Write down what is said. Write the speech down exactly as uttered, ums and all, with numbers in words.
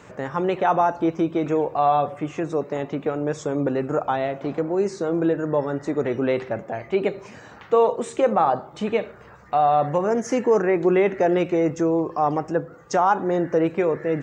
हमने क्या बात की थी कि जो फिशेस होते हैं, ठीक है, उनमें स्वयं ब्लेडर आया है, ठीक है, वही स्वयं ब्लेडर बवंसी को रेगुलेट करता है, ठीक है। तो उसके बाद, ठीक है, बवंसी को रेगुलेट करने के जो आ, मतलब चार मेन तरीके होते हैं